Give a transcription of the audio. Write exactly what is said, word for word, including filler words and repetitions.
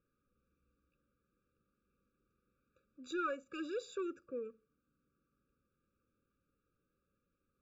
Джой, скажи шутку.